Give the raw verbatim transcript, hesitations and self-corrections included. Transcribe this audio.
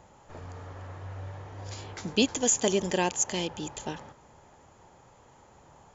битва сталинградская битва